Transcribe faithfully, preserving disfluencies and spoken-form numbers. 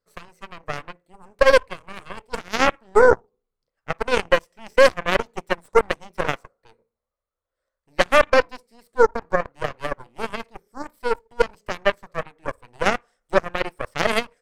Science and environment की, उनका ये कहना है कि आप लोग अपनी इंडस्ट्री से हमारी किचन्स को नहीं चला सकते हो। यहाँ पर जिस चीज के ऊपर जोर दिया गया वो ये है कि food safety and standards authority of India जो हमारी फसाई है